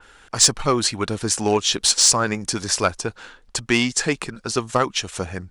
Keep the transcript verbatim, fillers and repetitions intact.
I suppose he would have his lordship's signing to this letter to be taken as a voucher for him.